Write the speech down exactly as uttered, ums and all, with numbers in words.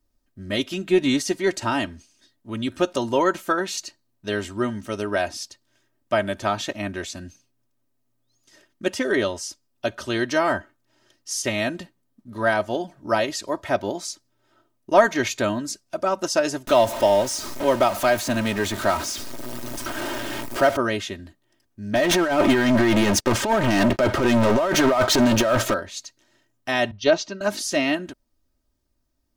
Making good use of your time. When you put the Lord first, there's room for the rest. By Natasha Anderson. Materials. A clear jar. Sand, gravel, rice, or pebbles. Larger stones, about the size of golf balls, or about five centimeters across. Preparation. Measure out your ingredients beforehand by putting the larger rocks in the jar first. Add just enough sand